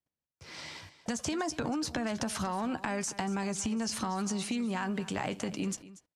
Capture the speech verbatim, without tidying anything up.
Das Thema ist bei uns bei Welt der Frauen als ein Magazin, das Frauen seit vielen Jahren begleitet, ins